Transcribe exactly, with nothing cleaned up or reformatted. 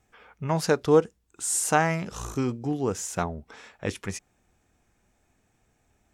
Num setor sem regulação, as principais